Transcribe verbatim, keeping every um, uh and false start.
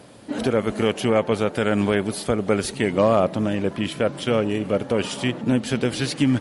która wykroczyła poza teren województwa lubelskiego, a to najlepiej świadczy o jej wartości. No i przede wszystkim